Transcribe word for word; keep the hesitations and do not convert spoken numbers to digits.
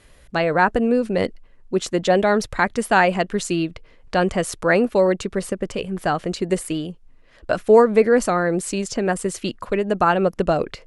By a rapid movement, which the gendarme's practiced eye had perceived, Dantes sprang forward to precipitate himself into the sea, but four vigorous arms seized him as his feet quitted the bottom of the boat.